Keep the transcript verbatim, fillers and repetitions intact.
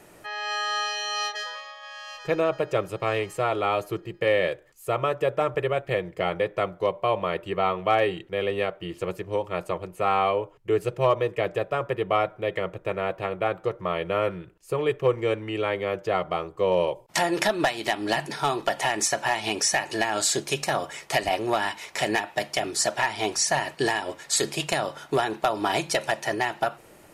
คณะประจำสภาแห่งชาติลาวสุดที่แปดสามารถจัดตั้งปฏิบัติแผนการได้ต่ำกว่าเป้าหมายที่วางไว้ในระยะปีสองพันสิบหกถึงสองพันยี่สิบโดยเฉพาะแม่นการจัดตั้งปฏิบัติในการพัฒนาทางด้านกฎหมายนั้นส่งฤทธิ์ผลเงินมีรายงานจากบางกอกท่านคำใบดำรัดห้องประธานสภาแห่งชาติลาวสุดที่เก้าแถลงว่าคณะประจำสภาแห่งชาติลาวสุดที่เก้าวางเป้าหมายจะพัฒนาปรับ